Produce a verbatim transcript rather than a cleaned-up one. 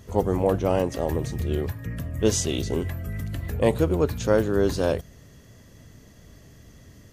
incorporate more Giants elements into this season. And it could be what the treasure is that